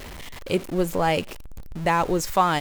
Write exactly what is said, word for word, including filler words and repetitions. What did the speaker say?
it was like, that was fun.